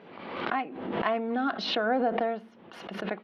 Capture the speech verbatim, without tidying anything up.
I, I'm not sure that there's specific